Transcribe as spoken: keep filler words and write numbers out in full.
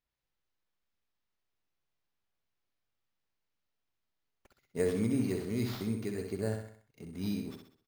يا زميلي يا زميلي الصين كده كده دي